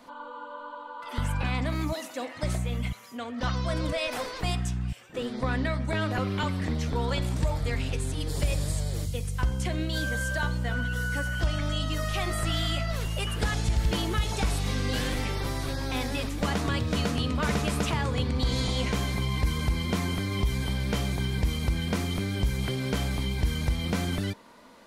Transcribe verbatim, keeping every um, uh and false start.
These animals don't listen, no, not one little bit. They run around out of control and throw their hissy fits. It's up to me to stop them, cause plainly you can see it's got to be my destiny, and it's what my cutie mark is telling me.